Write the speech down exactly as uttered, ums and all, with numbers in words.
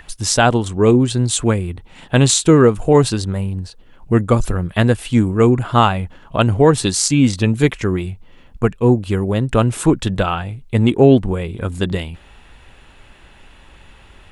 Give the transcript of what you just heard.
as the saddles rose and swayed, and a stir of horses' manes, where Guthrum and a few rode high on horses seized in victory, but Ogier went on foot to die in the old way of the Dane.